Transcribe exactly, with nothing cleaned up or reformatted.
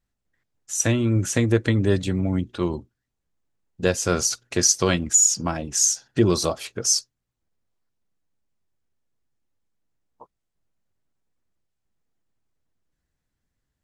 Sem, sem depender de muito dessas questões mais filosóficas.